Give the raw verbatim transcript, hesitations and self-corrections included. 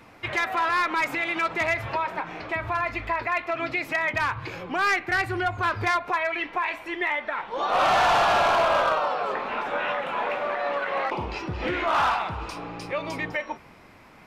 Quer falar, mas ele não tem resposta. Quer falar de cagar, então não deserda. Mãe, traz o meu papel pra eu limpar esse merda. Eu não me perco.